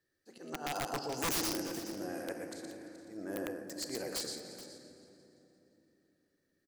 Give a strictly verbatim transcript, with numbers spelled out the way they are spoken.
και να αποδείξουμε την, την, την σύραξη.